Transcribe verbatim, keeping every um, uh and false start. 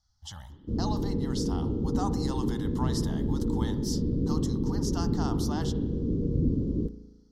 Elevate your style without the elevated price tag with Quince. Go to quince dot com slash